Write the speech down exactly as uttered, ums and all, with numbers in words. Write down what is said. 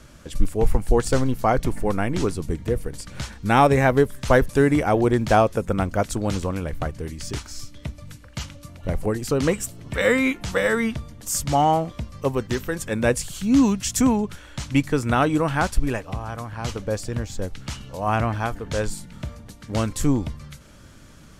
Before, from four seventy-five to four ninety was a big difference. Now they have it five thirty. I wouldn't doubt that the Nankatsu one is only like five thirty-six, five forty. So it makes very, very small of a difference, and that's huge too, because now you don't have to be like, oh, I don't have the best intercept, oh, I don't have the best one two.